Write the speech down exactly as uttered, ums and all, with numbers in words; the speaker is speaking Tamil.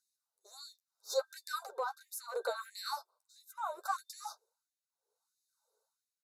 எப்படி தாண்டி பாத்ரூம் சவர் கழுவுனா இவ்வளவு அழுக்காச்சு?